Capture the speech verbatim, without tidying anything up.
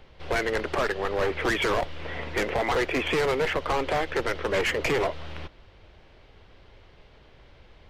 Landing and departing runway three zero. Inform A T C on initial contact of information Kilo.